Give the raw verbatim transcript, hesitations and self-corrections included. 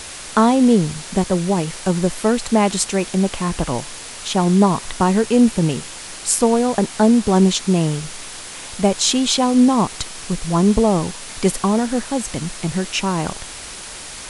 I mean that the wife of the first magistrate in the capital shall not by her infamy soil an unblemished name, that she shall not with one blow dishonor her husband and her child.